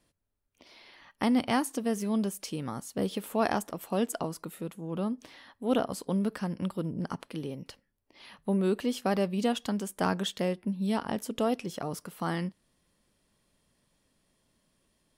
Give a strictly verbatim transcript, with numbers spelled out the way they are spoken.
Eine erste Version des Themas, welche vorerst auf Holz ausgeführt wurde, wurde aus unbekannten Gründen abgelehnt. Womöglich war der Widerstand des Dargestellten hier allzu deutlich ausgefallen.